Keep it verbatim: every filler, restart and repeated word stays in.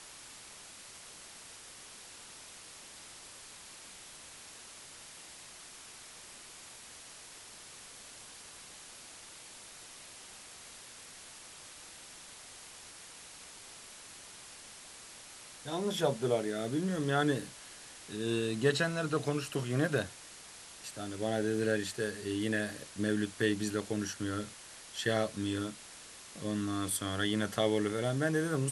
Yanlış yaptılar ya. Bilmiyorum yani. Ee, geçenlerde konuştuk yine de. İşte hani bana dediler işte e, yine Mevlüt Bey bizle konuşmuyor. Şey yapmıyor. Ondan sonra yine tavırlı falan. Ben de dedim